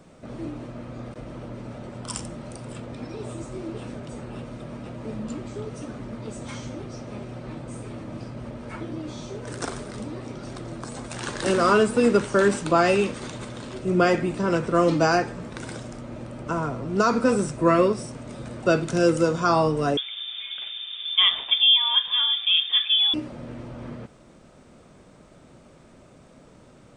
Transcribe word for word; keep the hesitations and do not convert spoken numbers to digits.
And honestly, the first bite, you might be kind of thrown back. Uh, not because it's gross, but because of how, like,